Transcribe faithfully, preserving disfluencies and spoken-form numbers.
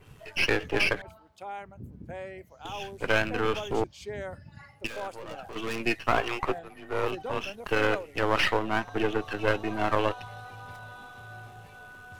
sértések rendről szól. Vonatkozó indítványunkat, amivel azt javasolnánk, hogy az ötezer dinár alatt